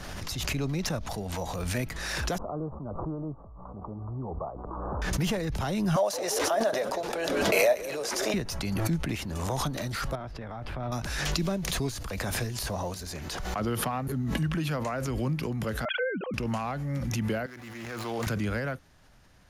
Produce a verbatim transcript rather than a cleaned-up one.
siebzig Kilometer pro Woche weg. Das alles natürlich mit dem Mio-Bike. Michael Peiinghaus ist einer der Kumpel. Er illustriert den üblichen Wochenendspaß der Radfahrer, die beim T U S Breckerfeld zu Hause sind. Also wir fahren üblicherweise rund um Breckerfeld und um Hagen, die Berge, die wir hier so unter die Räder